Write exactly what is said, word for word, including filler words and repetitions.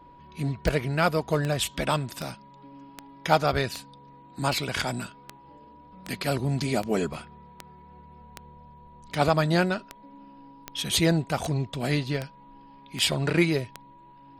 impregnado con la esperanza, cada vez más lejana, de que algún día vuelva. Cada mañana se sienta junto a ella y sonríe